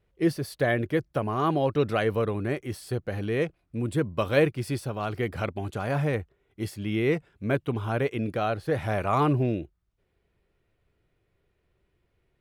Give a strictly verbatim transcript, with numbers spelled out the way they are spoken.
اس stand کے تمام auto ڈرائیوروں نے اس سے پہلے مجھے بغیر کسی سوال کے گھر پہنچایا ہے، اس لیے میں تمہارے انکار سے حیران ہوں!